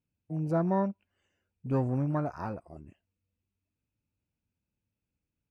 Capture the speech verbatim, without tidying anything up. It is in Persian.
اون زمان، دومی مال الانه.